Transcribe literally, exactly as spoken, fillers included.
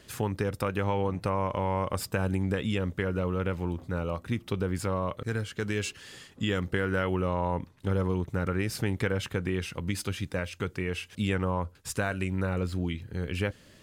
fontért adja havonta a, a Sterling, de ilyen például a Revolutnál a kriptodeviza kereskedés, ilyen például a, a Revolutnál a részvénykereskedés, a biztosításkötés, ilyen a Sterlingnál az új zseb.